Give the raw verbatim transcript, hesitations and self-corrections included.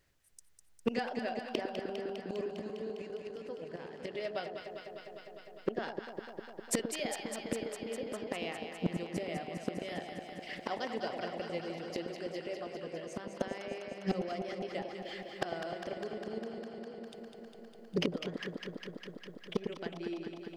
Enggak enggak yang buru-buru gitu-gitu tuh enggak. Jadi emang enggak. Jadi ya hampir mirip lah kayak di Jogja ya, maksudnya aku kan juga pernah kerja di Jogja juga, jadi emang benar-benar santai, hawanya tidak uh, terburu-buru begitu kehidupan di